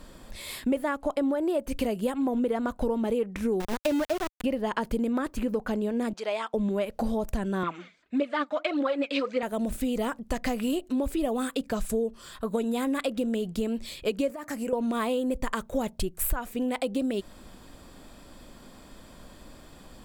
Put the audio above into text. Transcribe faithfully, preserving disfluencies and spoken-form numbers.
Mithako imwe ni etikiragia maumira makorwo mari draw, imwe igatigirira ati ni matigithukanio na njira ya umwe kuhotana. Mithako imwe ni ihuthiraga mubira takagi, mubira wa ikafu, gonyana ingi mingi igithakagirwo mai-ini ta aquatic, surfing na ingi mingi.